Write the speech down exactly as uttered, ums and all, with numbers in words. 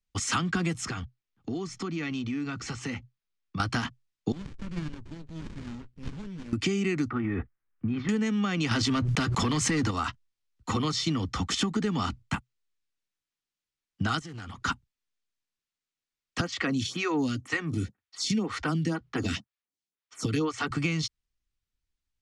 さんかげつかんオーストリアに留学させ、またオーストリアの高校生を日本に受け入れるというにじゅうねんまえに始まったこの制度は、この市の特色でもあった。なぜなのか。確かに費用は全部市の負担であったが、それを削減し